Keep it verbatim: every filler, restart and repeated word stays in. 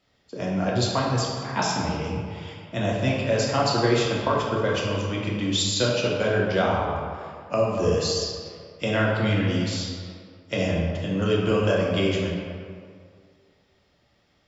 And I just find this fascinating, and I think as conservation and parks professionals, we could do such a better job of this in our communities and, and really build that engagement.